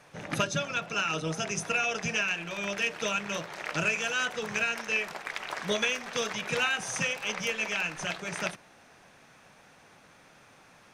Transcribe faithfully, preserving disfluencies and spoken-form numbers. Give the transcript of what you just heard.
Facciamo un applauso, sono stati straordinari, lo avevo detto, hanno regalato un grande momento di classe e di eleganza a questa